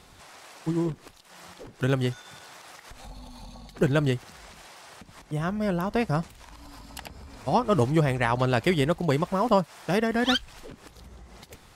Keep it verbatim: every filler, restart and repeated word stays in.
Ui ui, định làm gì? Định làm gì? Dạ mấy láo toét hả? Đó, nó đụng vô hàng rào mình là kiểu gì nó cũng bị mất máu thôi. Đấy đấy đấy đấy.